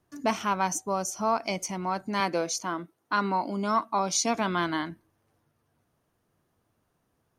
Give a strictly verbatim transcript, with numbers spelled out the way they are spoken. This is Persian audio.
به هوسبازها اعتماد نداشتم، اما اونا عاشق منن.